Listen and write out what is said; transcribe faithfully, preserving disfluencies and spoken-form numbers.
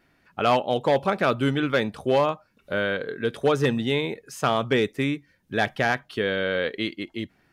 Alors, on comprend qu'en deux mille vingt-trois, euh, le troisième lien, ça a embêté la C A Q euh, et, et, et